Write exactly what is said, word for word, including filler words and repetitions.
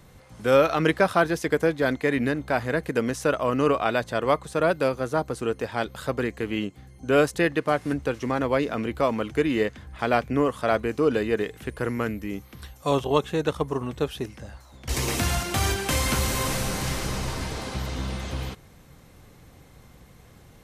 د امریکا خارجه سکرټر جان کیری نن قاهره کې د مصر او نورو اعلی چارواکو سره د غزا په صورتحال خبرې کوي. د سټیټ ډپارټمنټ ترجمان وایي امریکا او ملګري یې حالات نور خرابېدو له یېرې فکرمند دي. اوس غوږ شئ د خبرونو تفصیل ته.